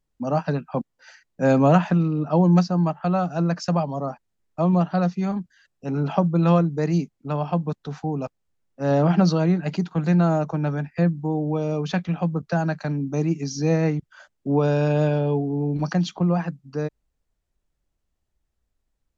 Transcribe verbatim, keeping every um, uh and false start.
مراحل الحب. آه، مراحل أول مثلا مرحلة قال لك سبع مراحل. أول مرحلة فيهم الحب اللي هو البريء، اللي هو حب الطفولة. آه، واحنا صغيرين اكيد كلنا كنا بنحب، و- وشكل الحب بتاعنا كان بريء ازاي، و... وما كانش كل واحد